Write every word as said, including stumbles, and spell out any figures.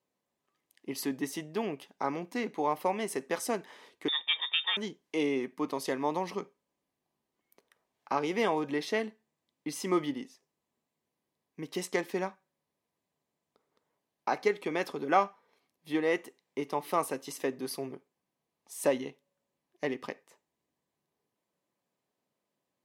Il se décide donc à monter pour informer cette personne que l'interdit est potentiellement dangereux. Arrivé en haut de l'échelle, il s'immobilise. Mais qu'est-ce qu'elle fait là? À quelques mètres de là, Violette est enfin satisfaite de son nœud. Ça y est, elle est prête.